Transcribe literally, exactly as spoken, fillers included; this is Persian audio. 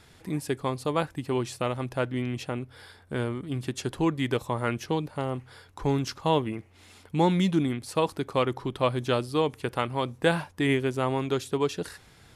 این سکانس ها وقتی که پشت سر هم تدوین میشن، اینکه چطور دیده خواهند شد هم کنجکاویم. ما میدونیم ساخت کار کوتاه جذاب که تنها ده دقیقه زمان داشته باشه